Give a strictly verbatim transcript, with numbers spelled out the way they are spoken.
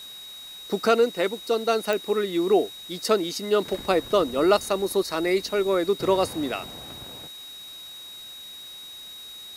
북한은 대북전단 살포를 이유로 이천이십 년 폭파했던 연락사무소 잔해의 철거에도 들어갔습니다.